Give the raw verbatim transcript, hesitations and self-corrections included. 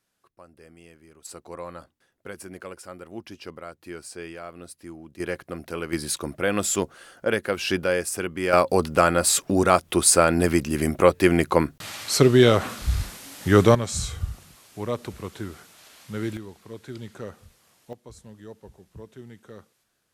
Pandemije virusa korona. Predsjednik Aleksandar Vučić obratio se javnosti u direktnom televizijskom prenosu, rekavši da je Srbija od danas u ratu sa nevidljivim protivnikom. Srbija je od danas u ratu protiv nevidljivog protivnika, opasnog i opakog protivnika.